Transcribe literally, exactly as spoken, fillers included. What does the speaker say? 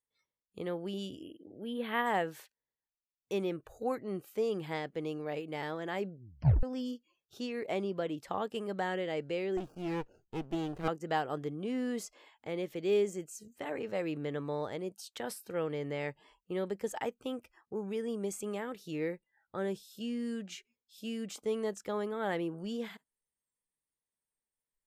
You know, we we have an important thing happening right now, and I barely hear anybody talking about it. I barely hear it being talked about on the news, and if it is, it's very, very minimal, and it's just thrown in there, you know, because I think we're really missing out here on a huge, huge thing that's going on. I mean, we ha-